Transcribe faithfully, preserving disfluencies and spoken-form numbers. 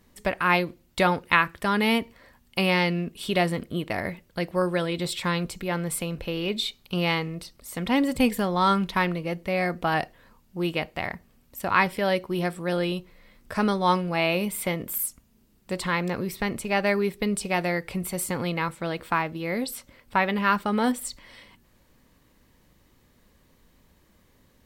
but I don't act on it and he doesn't either. Like, we're really just trying to be on the same page, and sometimes it takes a long time to get there, but we get there. So I feel like we have really come a long way since the time that we've spent together. We've been together consistently now for like five years, five and a half almost.